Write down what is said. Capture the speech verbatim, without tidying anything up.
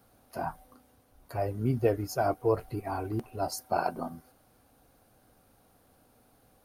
Kaj mi devis alporti al li la spadon.